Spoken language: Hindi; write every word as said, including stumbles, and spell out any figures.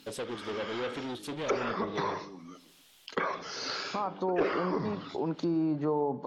ऐसा कुछ देगा तो, या फिर उससे भी आगे निकल जाएगा? हाँ तो उनकी उनकी जो